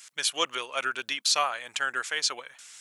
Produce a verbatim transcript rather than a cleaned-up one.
Miss Woodville uttered a deep sigh and turned her face away.